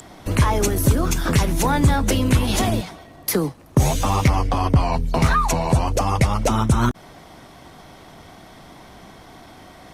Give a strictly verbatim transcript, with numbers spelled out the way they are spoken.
I was you, I'd wanna be me. Hey, two.